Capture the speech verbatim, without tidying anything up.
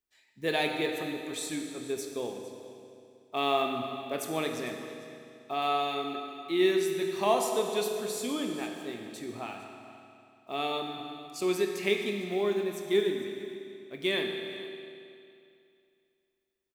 that I get from the pursuit of this gold. Um, that's one example. Um, is the cost of just pursuing that thing too high? Um, so is it taking more than it's giving me? Again,